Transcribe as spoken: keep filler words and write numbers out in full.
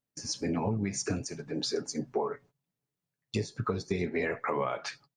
businessmen always consider themselves important just because they wear a cravat.